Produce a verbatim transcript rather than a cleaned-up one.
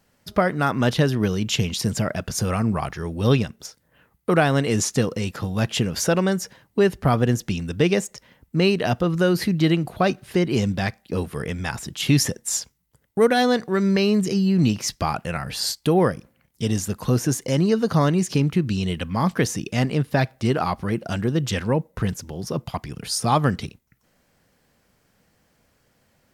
most part, not much has really changed since our episode on Roger Williams. Rhode Island is still a collection of settlements, with Providence being the biggest, made up of those who didn't quite fit in back over in Massachusetts. Rhode Island remains a unique spot in our story. It is the closest any of the colonies came to being a democracy, and in fact did operate under the general principles of popular sovereignty.